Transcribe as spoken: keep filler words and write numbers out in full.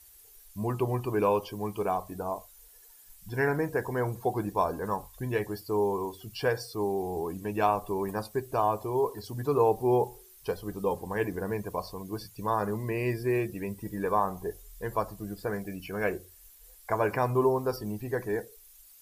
molto molto veloce, molto rapida, generalmente è come un fuoco di paglia, no? Quindi hai questo successo immediato, inaspettato, e subito dopo, cioè subito dopo, magari veramente passano due settimane, un mese, diventi rilevante. E infatti tu giustamente dici, magari cavalcando l'onda significa che